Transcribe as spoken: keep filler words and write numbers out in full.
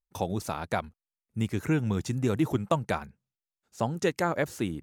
ของอุตสาหกรรมนี่คือเครื่องมือชิ้นเดียวที่คุณต้องการ สองเจ็ดเก้า เอฟ โฟร์